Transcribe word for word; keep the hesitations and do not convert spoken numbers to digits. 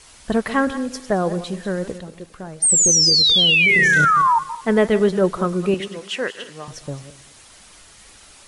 But her countenance fell when she heard that Doctor Price had been a Unitarian minister, and that there was no Congregational church in Rossville.